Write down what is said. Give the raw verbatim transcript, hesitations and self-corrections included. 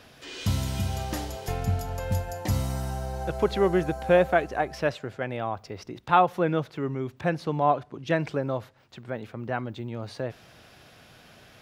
A putty rubber is the perfect accessory for any artist. It's powerful enough to remove pencil marks, but gentle enough to prevent you from damaging your safe.